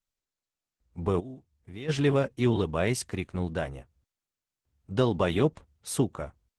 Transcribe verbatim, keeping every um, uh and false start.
«Бу!» — вежливо и улыбаясь крикнул Даня. «Долбоёб, сука!»